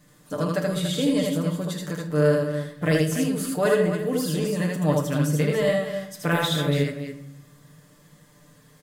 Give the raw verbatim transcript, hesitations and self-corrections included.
Он такое ощущение, что он хочет как бы пройти ускоренный курс жизни на этом острове. Он все время спрашивает: